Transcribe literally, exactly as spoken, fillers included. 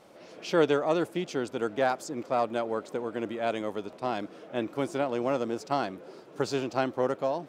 Sure, there are other features that are gaps in cloud networks that we're going to be adding over the time, and coincidentally one of them is time. Precision time protocol